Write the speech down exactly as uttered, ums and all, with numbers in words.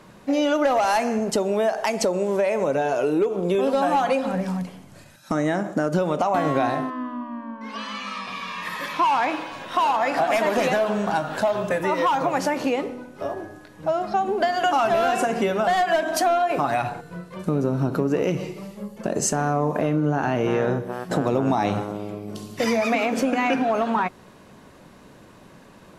Như lúc đầu à, anh chống anh chống với em ở đây, lúc như ừ, lúc này. Hỏi đi, hỏi đi, hỏi đi. Hỏi nhá, nào thơm vào tóc anh một cái. Hỏi, hỏi không à, phải em có thể khiến. Thơm à không thế thì à, hỏi không phải sai khiến. Không. Ừ không, đây là luật hỏi chơi. Hỏi là sai khiến mà. Đây là luật chơi. Hỏi à? Thôi rồi, hỏi câu dễ. Tại sao em lại không có lông mày? Tại vì mẹ em sinh ra em không có lông mày.